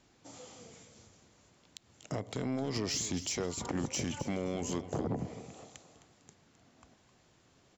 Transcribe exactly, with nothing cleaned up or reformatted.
а ты можешь сейчас включить музыку